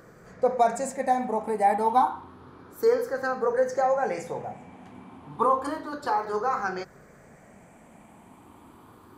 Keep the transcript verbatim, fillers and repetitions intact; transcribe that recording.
तो परचेस के time brokerage add होगा, सेल्स के समय ब्रोकरेज क्या होगा, लेस होगा। ब्रोकरेज जो चार्ज होगा हमें